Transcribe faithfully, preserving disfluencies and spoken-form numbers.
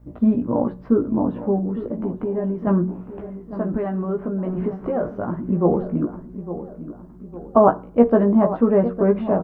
give vores tid, vores fokus, at det er det, der ligesom sådan på en eller anden måde får manifesteret sig i vores liv. Og efter den her to-dages workshop,